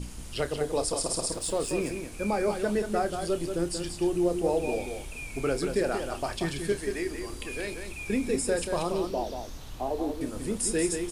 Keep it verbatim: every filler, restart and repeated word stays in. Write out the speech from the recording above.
já que a população sozinha é maior que a metade dos habitantes de todo o atual bloco. O Brasil terá, a partir de fevereiro do ano que vem, trinta e sete Parranubal, Ardolfina vinte e seis